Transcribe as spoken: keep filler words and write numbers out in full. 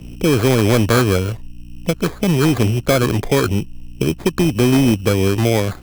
There was only one burglar, but for some reason he thought it important that it could be believed there were more.